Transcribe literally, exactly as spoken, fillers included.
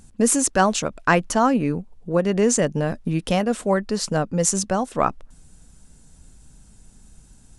Missus Belthrop, I tell you what it is, Edna. You can't afford to snub Missus Belthrop.